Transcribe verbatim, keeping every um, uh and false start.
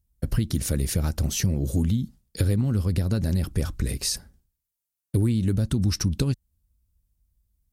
Appris qu'il fallait faire attention au roulis, Raymond le regarda d'un air perplexe. « Oui, le bateau bouge tout le temps.